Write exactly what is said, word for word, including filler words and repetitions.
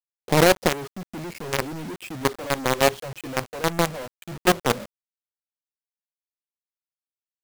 طرف ترسی کلی شمالی میگه چی بخورم، مادرشم چی نخورم، نه چی بخورم.